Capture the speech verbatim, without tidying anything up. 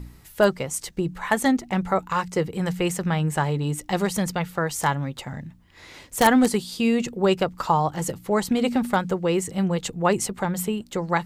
focus to be present and proactive in the face of my anxieties ever since my first Saturn return. Saturn was a huge wake-up call as it forced me to confront the ways in which white supremacy directly